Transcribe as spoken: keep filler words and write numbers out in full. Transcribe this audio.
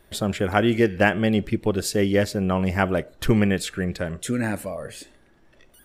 some shit. How do you get that many people to say yes and only have like two minutes screen time? Two and a half hours.